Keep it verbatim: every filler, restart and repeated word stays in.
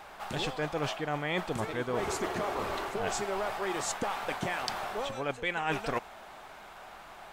Adesso tenta lo schieramento, ma credo eh. ci vuole ben altro.